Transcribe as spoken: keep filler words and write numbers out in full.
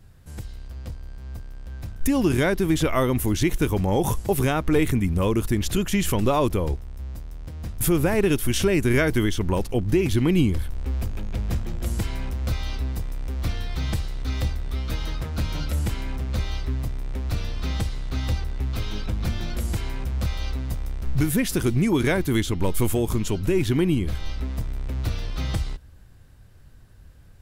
Til de ruitenwisserarm voorzichtig omhoog of raadpleeg indien nodig de instructies van de auto. Verwijder het versleten ruitenwisselblad op deze manier. Bevestig het nieuwe ruitenwisselblad vervolgens op deze manier.